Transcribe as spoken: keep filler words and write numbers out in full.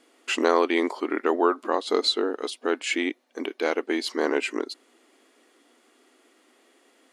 Functionality included a word processor, a spreadsheet, and a database management system.